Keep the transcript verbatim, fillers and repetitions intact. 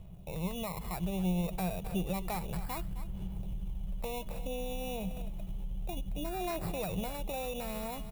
หมอขอดูเอ่อถุงเราก่อนนะคะโอเคหน้าเราสวยมากเลยนะ